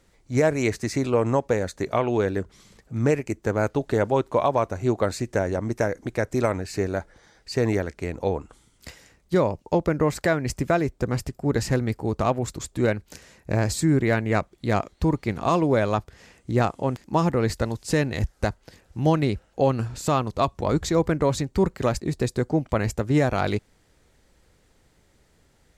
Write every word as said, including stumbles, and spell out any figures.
järjesti silloin nopeasti alueelle merkittävää tukea. Voitko avata hiukan sitä ja mitä, mikä tilanne siellä sen jälkeen on? Joo, Open Doors käynnisti välittömästi kuudes helmikuuta avustustyön ää, Syyrian ja, ja Turkin alueella ja on mahdollistanut sen, että moni on saanut apua. Yksi Open Doorsin turkkilaisista yhteistyökumppaneista vieraili